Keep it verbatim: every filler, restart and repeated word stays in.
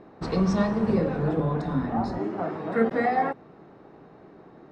Inside the vehicle at all times. Prepare.